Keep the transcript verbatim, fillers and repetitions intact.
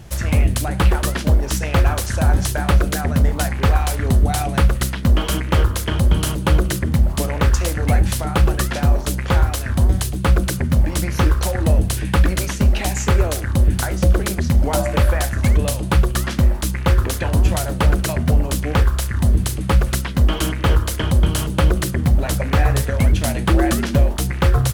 Tan like California sand, outside is thousand island. They like, wow, you're wildin'. But on the table like five hundred thousand piling. B B C Polo, B B C Casio, ice creams, watch the fastest glow. But don't try to run up on no board. Like a matador and try to grab it though.